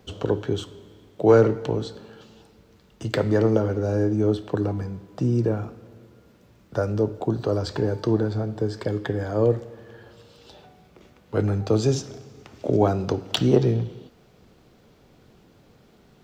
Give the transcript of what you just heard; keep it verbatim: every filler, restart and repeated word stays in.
sus propios cuerpos y cambiaron la verdad de Dios por la mentira, dando culto a las criaturas antes que al Creador. Bueno, entonces, cuando quieren